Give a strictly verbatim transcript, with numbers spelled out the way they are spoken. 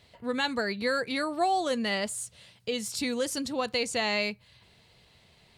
Remember, your your role in this is to listen to what they say,